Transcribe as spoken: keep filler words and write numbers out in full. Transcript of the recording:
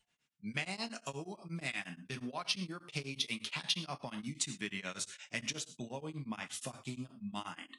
Man, oh man, been watching your page and catching up on YouTube videos and just blowing my fucking mind.